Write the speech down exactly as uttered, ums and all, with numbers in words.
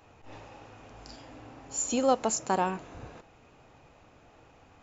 сила пастора